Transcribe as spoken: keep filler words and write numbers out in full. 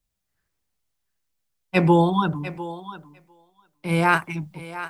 É bom, é bom. É, a- é bom.